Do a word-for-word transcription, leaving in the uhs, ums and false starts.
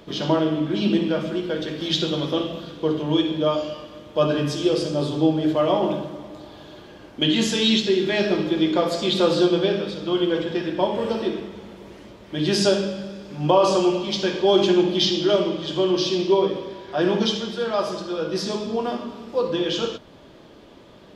Kishte marrë emigrimin nga frika që kishte, domethënë, për të ruajtur nga padrejtia ose nga zullumi i faraonit. Megjithëse ishte i vetëm, që ka s'kishte asgjë me vete, se doli nga qyteti pa u përgatitur. Megjithëse mbasa mund kishte kohë që nuk kishin ngrënë, nuk kishte vënë ushqim gojë. Ai nuk është shpërthyer asnjë që disi puna, po deshët